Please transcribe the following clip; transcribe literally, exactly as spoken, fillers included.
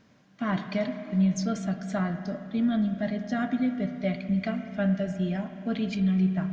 Parker, con il suo sax alto, rimane impareggiabile per tecnica, fantasia, originalità.